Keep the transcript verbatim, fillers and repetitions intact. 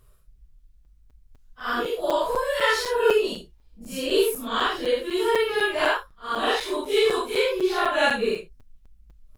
আমি কখনোই আশা করিনি যে এই স্মার্ট রেফ্রিজারেটরটা আমার সবজি সবজির হিসাব রাখবে।